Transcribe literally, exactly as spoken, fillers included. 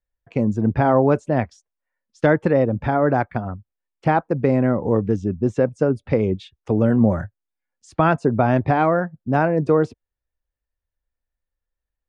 And Empower what's next. Start today at empower dot com. Tap the banner or visit this episode's page to learn more. Sponsored by Empower, not an endorsement.